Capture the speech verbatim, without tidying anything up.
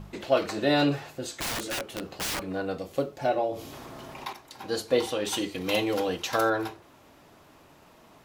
It plugs it in. This goes out to the plug and then to the foot pedal. This basically so you can manually turn